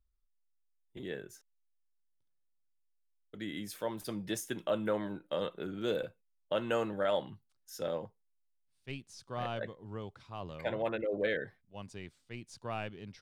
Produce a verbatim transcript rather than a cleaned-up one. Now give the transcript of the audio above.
He is. But he's from some distant unknown uh, the unknown realm. So Fate Scribe Rokalo. Kind of want to know where. Wants a Fate Scribe intro.